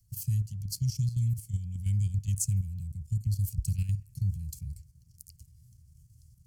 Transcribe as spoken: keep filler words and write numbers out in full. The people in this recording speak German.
fällt die Bezuschussung für November und Dezember in der Überbrückungshilfe drei komplett weg.